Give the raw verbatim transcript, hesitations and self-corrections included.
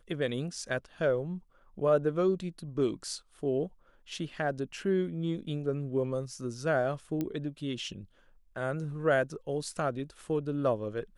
evenings at home were devoted to books, for she had the true New England woman's desire for education, and read or studied for the love of it.